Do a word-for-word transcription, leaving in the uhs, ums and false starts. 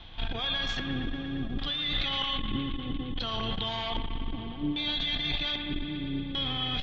ولسوف